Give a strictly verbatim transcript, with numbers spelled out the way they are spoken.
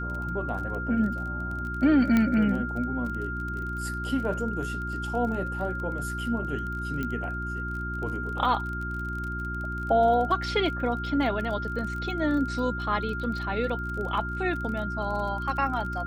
어, 한 번도 안 해봤다고 음. 했잖아. 음, 음, 그러면 음. 궁금한 게 스키가 좀 더 쉽지. 처음에 탈 거면 스키 먼저 익히는 게 낫지, 보드보다. 아, 어, 확실히 그렇긴 해. 왜냐면 어쨌든 스키는 두 발이 좀 자유롭고 앞을 보면서 하강하잖아.